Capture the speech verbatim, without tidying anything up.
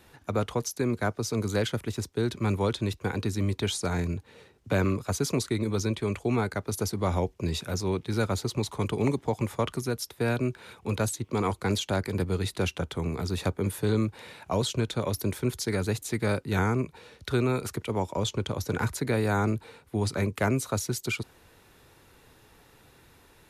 Aber trotzdem gab es so ein gesellschaftliches Bild, man wollte nicht mehr antisemitisch sein. Beim Rassismus gegenüber Sinti und Roma gab es das überhaupt nicht. Also dieser Rassismus konnte ungebrochen fortgesetzt werden und das sieht man auch ganz stark in der Berichterstattung. Also ich habe im Film Ausschnitte aus den fünfziger, sechziger Jahren drinne. Es gibt aber auch Ausschnitte aus den achtziger Jahren, wo es ein ganz rassistisches